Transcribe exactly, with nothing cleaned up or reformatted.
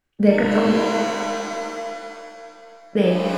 네 그쵸. 네.